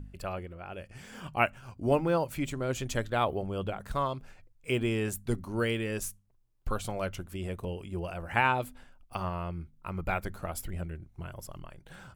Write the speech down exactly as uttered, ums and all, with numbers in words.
talking about it. All right, One Wheel Future Motion. Check it out, one wheel dot com. It is the greatest personal electric vehicle you will ever have. Um, I'm about to cross three hundred miles on mine.